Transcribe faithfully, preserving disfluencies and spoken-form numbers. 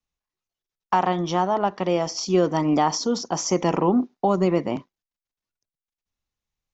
Arranjada la creació d'enllaços a C D-ROM o D V D.